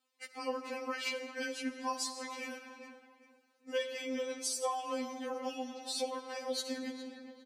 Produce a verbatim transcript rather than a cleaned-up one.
our generation as you possibly can, making and installing your own solar panels, Kimmy.